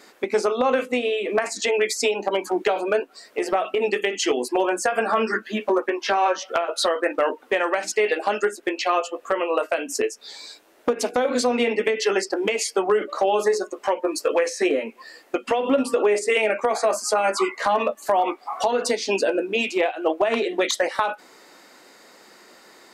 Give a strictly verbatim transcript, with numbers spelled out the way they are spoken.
because a lot of the messaging we've seen coming from government is about individuals. More than seven hundred people have been charged, uh, sorry, been, been arrested, and hundreds have been charged with criminal offences. But to focus on the individual is to miss the root causes of the problems that we're seeing. The problems that we're seeing across our society come from politicians and the media and the way in which they have